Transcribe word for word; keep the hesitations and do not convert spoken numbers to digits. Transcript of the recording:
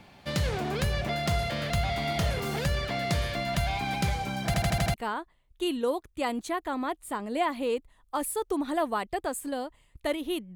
का की लोक त्यांच्या कामात चांगले आहेत असं तुम्हाला वाटत असलं तरीही